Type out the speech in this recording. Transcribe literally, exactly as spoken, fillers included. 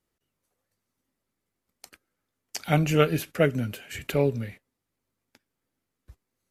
Angela is pregnant, she told me.